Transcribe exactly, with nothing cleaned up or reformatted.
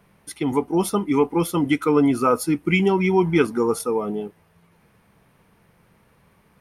вопросом и вопросом деколонизации принял его без голосования.